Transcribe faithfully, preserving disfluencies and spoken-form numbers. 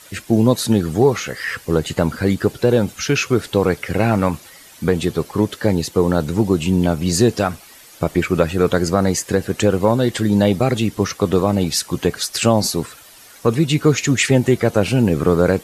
W północnych Włoszech poleci tam helikopterem w przyszły wtorek rano. Będzie to krótka, niespełna dwugodzinna wizyta. Papież uda się do tak zwanej strefy czerwonej, czyli najbardziej poszkodowanej wskutek wstrząsów. Odwiedzi kościół świętej Katarzyny w Rovereto